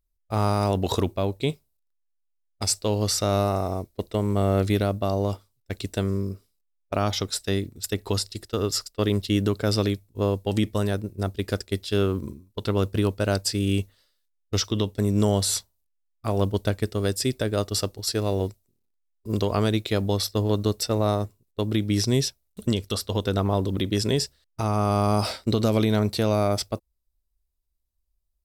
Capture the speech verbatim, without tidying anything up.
alebo chrupavky. A z toho sa potom vyrábal taký ten prášok z tej, z tej kosti, s ktorým ti dokázali povyplňať, napríklad keď potrebovali pri operácii trošku doplniť nos alebo takéto veci, tak ale to sa posielalo do Ameriky a bol z toho docela dobrý biznis. Niekto z toho teda mal dobrý biznis a dodávali nám tela späť.